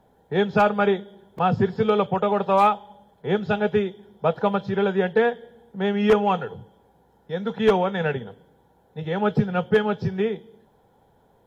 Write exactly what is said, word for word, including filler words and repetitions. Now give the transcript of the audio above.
ఏం సార్ మరి మా సిరిసిల్లలో పొట్టగొడతావా, ఏం సంగతి బతుకమ్మ చీరలది అంటే మేము ఇయ్యము అన్నాడు. ఎందుకు ఇయ్యవు అని నేను అడిగినా. నీకేమొచ్చింది, నొప్పేమొచ్చింది,